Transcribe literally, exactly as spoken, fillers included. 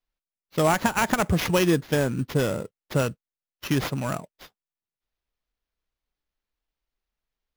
So I, I kind of persuaded Finn to, to choose somewhere else.